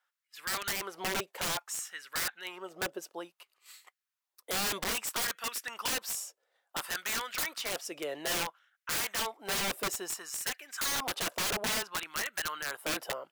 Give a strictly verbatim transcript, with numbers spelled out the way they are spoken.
His real name is Malik Cox. His rap name is Memphis Bleek. And Bleek started posting clips of him being on Drink Champs again. Now, I don't know if this is his second time, which I thought it was, but he might have been on there a third time.